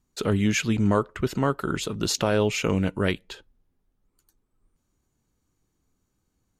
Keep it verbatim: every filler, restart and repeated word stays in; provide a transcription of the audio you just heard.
are usually marked with markers of the style shown at right.